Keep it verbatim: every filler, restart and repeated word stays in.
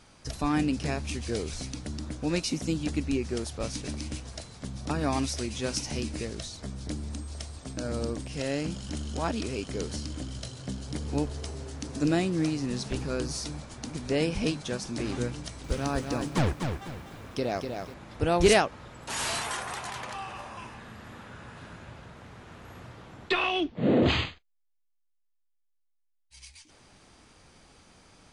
To find and capture ghosts. What makes you think you could be a Ghostbuster? I honestly just hate ghosts. Okay, why do you hate ghosts? Well, the main reason is because they hate Justin Bieber, but I don't. Get out. Get out. But I was Get out! Go!